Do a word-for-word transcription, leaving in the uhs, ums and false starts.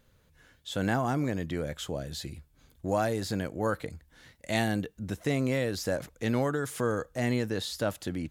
So now I'm going to do X, Y, Z. Why isn't it working? And the thing is that in order for any of this stuff to be